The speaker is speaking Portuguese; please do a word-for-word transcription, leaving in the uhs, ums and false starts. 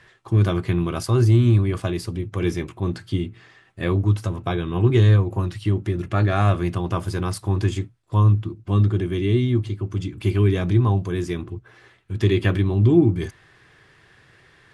como eu tava querendo morar sozinho, e eu falei sobre, por exemplo, quanto que é, o Guto tava pagando no aluguel, quanto que o Pedro pagava, então eu tava fazendo as contas de quanto, quando que eu deveria ir, o que que eu podia, o que que eu iria abrir mão, por exemplo. Eu teria que abrir mão do Uber.